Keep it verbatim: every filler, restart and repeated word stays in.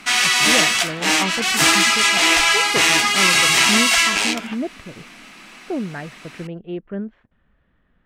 Yes, Lynn offered to participate in elegant new pattern of mid-plate. So nice for trimming aprons.